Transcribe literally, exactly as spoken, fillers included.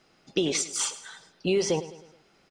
beasts using